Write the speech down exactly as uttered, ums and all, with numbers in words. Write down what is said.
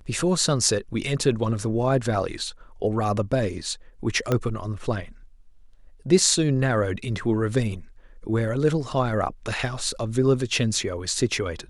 Before sunset, we entered one of the wide valleys, or rather bays, which open on the plain. This soon narrowed into a ravine, where a little higher up the house of Villa Vicencio is situated.